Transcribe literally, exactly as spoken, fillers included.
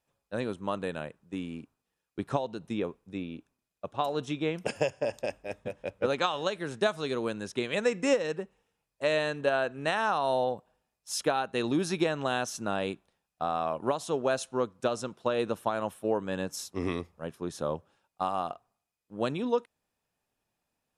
I think it was Monday night. The we called it the uh, the apology game. They're like, oh, the Lakers are definitely going to win this game, and they did. And uh, now, Scott, they lose again last night. Uh, Russell Westbrook doesn't play the final four minutes, mm-hmm. rightfully so. Uh, when you look